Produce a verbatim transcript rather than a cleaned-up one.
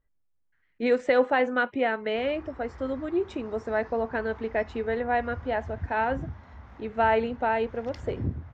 E o seu faz mapeamento, faz tudo bonitinho. Você vai colocar no aplicativo, ele vai mapear a sua casa e vai limpar aí pra você.